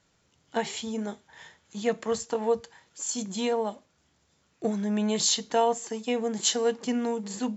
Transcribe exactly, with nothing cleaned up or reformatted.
афина я просто вот сидела он у меня считался я его начала тянуть зубами